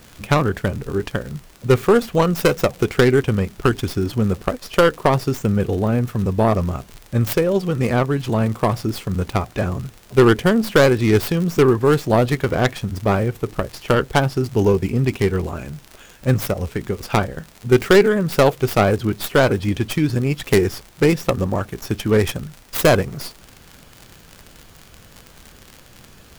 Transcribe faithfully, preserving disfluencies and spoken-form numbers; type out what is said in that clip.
counter-trend or return. The first one sets up the trader to make purchases when the price chart crosses the middle line from the bottom up, and sales when the average line crosses from the top down. The return strategy assumes the reverse logic of actions: buy if the price chart passes below the indicator line, and sell if it goes higher. The trader himself decides which strategy to choose in each case based on the market situation. Settings.